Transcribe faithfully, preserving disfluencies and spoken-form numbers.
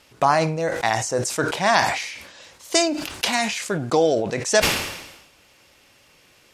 buying their assets for cash. Think cash for gold, except